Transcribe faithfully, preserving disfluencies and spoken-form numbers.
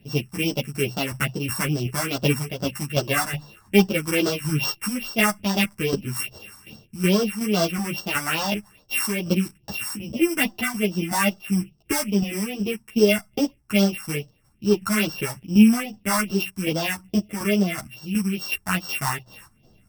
secreta que pensaram Patrícia Montana, apresenta aqui agora o programa Justiça para Todos. E hoje nós vamos falar sobre a segunda causa de morte em todo o mundo, que é o câncer. E o câncer não pode esperar o coronavírus passar.